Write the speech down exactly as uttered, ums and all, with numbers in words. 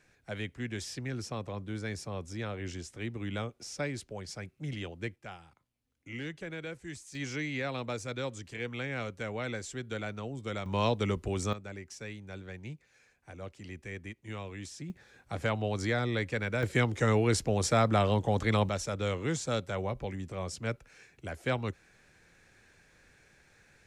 avec plus de six mille cent trente-deux incendies enregistrés, brûlant seize virgule cinq millions d'hectares. Le Canada fustigé hier l'ambassadeur du Kremlin à Ottawa à la suite de l'annonce de la mort de l'opposant d'Alexeï Navalny, alors qu'il était détenu en Russie. Affaires mondiales, le Canada affirme qu'un haut responsable a rencontré l'ambassadeur russe à Ottawa pour lui transmettre la ferme